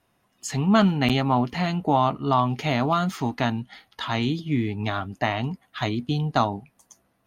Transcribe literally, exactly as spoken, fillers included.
請問你有無聽過浪茄灣附近睇魚岩頂喺邊度